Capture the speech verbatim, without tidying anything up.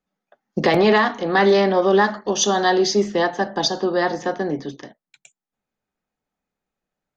Gainera, emaileen odolak oso analisi zehatzak pasatu behar izaten dituzte.